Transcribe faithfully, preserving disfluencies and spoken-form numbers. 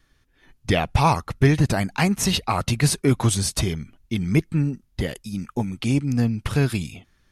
Der Park bildet ein einzigartiges Ökosystem inmitten der ihn umgebenden Prärie.